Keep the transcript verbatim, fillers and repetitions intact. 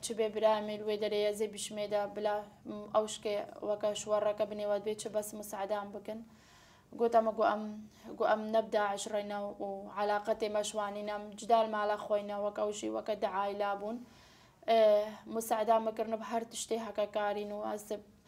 چ بێ برامێ وێ دەرەیە زێ بشمێدا بلا ئەو شکێ وەکە شوەڕەکە بنێوەت بێت چ بەس مساعدام بکەن گوتەمە گو ئەم گو ئەم نەبدا عشڕێنە و علاقەتێ مەشوانینەم جدال ماڵە خۆینە وەکەوشی وەکە دەعای لابوون مساعدام بکردن بە هەر تشتێ هەکەکارین و ئەس